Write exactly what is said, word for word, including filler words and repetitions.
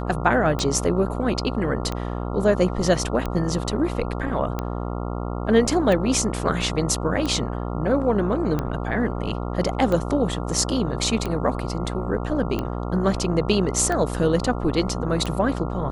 Of barrages they were quite ignorant, although they possessed weapons of terrific power. And until my recent flash of inspiration, no one among them, apparently, had ever thought of the scheme of shooting a rocket into a repeller beam, and letting the beam itself hurl it upward into the most vital part